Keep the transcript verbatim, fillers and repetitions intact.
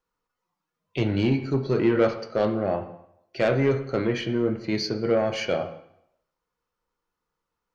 I ní cúpla iarracht gan rá, ceadaíodh coimisiniúin fios a bhrá seo.